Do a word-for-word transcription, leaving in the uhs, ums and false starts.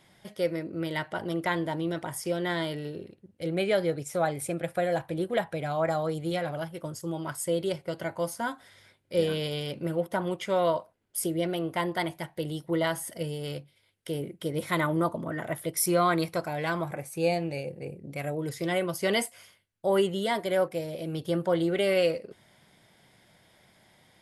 Es que me, me la pa- me encanta, a mí me apasiona el, el medio audiovisual. Siempre fueron las películas, pero ahora hoy día la verdad es que consumo más series que otra cosa. Ya. Eh, me gusta mucho, si bien me encantan estas películas eh, que, que dejan a uno como la reflexión y esto que hablábamos recién de, de de revolucionar emociones, hoy día creo que en mi tiempo libre